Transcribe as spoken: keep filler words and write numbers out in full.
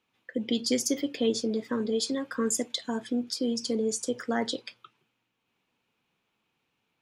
could be justification, the foundational concept of intuitionistic logic.